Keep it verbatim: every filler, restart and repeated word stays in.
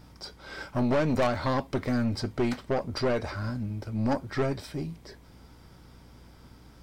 And when thy heart began to beat, what dread hand and what dread feet?